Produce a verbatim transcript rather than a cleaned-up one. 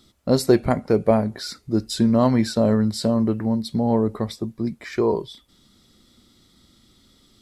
As they packed their bags, the tsunami siren sounded once more across the bleak shores.